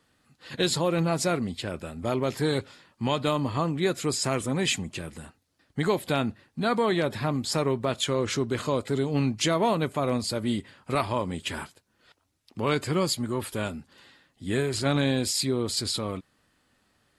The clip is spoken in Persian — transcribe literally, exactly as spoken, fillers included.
اظهار نظر می کردن و البته مادام هانریت رو سرزنش می کردن. می گفتن نباید همسر و بچه هاشو به خاطر اون جوان فرانسوی رها می کرد. با اعتراض می گفتن یه زن سی و سه سال